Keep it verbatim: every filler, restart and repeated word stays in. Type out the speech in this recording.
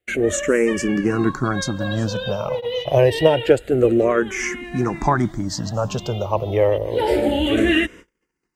strains and the undercurrents of the music now. And it's not just in the large, you know, party pieces, not just in the habanero.